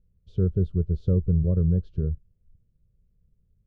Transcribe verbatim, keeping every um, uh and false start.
Surface with the soap and water mixture.